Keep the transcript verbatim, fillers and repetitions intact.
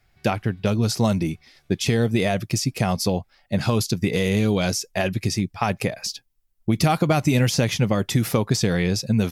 Doctor Douglas Lundy, the chair of the Advocacy Council and host of the A A O S Advocacy Podcast. We talk about the intersection of our two focus areas and the